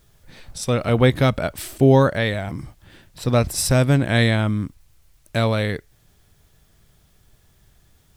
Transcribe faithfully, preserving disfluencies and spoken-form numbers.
So I wake up at four a.m. So that's seven a.m. L A